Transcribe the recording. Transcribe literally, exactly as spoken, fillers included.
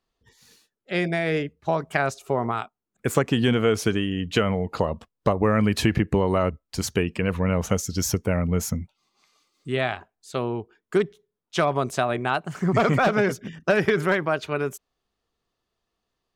in a podcast format. It's like a university journal club, but where only two people are allowed to speak and everyone else has to just sit there and listen. Yeah. So good job on selling that. that, is, that is very much what it's